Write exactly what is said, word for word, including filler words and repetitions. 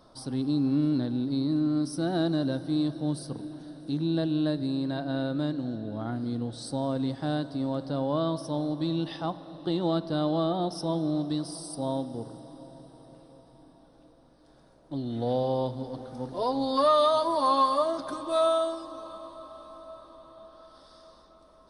إن الإنسان لفي خسر إلا الذين آمنوا وعملوا الصالحات وتواصوا بالحق وتواصوا بالصبر. الله أكبر الله أكبر.